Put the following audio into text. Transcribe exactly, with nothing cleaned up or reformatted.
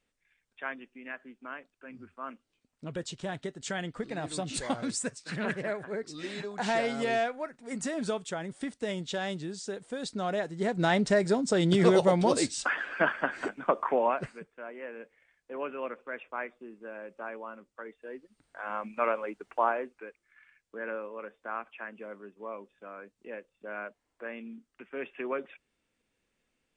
change a few nappies, mate. It's been good fun. I bet you can't get the training quick Little enough sometimes. That's generally how it works. Little hey, uh, what in terms of training, fifteen changes. Uh, first night out, did you have name tags on so you knew who oh, everyone please. was? Not quite, but uh, yeah, the, there was a lot of fresh faces uh, day one of pre-season. Um, not only the players, but we had a lot of staff changeover as well. So, yeah, it's uh, been the first two weeks